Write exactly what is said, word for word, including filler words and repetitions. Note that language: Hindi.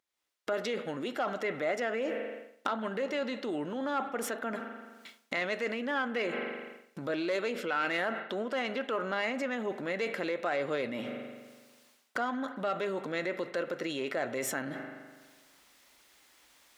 पर जे हुण भी काम ते बह जावे आ मुंडे ते उहदी धूड़ नूं ना अपड़ सकण। एवें ते नहीं ना आंदे, बल्ले बई फलाणिया तूं तां इंज टुरना है जिवें हुक्मे दे खले पाए होए ने। काम बाबे हुक्मे दे पुत्तर भतरीए करदे सन।